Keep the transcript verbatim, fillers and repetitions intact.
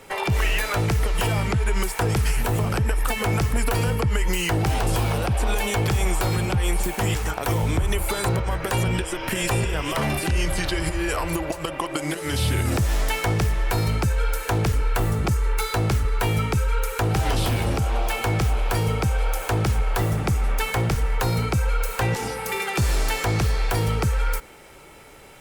I got many friends, but my best friend is a P C. I'm out T T J here, I'm the one that got the name and shit.